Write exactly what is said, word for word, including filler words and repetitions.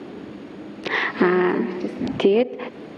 Аа тэгээд